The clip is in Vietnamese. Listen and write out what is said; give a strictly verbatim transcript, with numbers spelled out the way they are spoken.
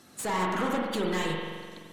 Và Provan Kiều này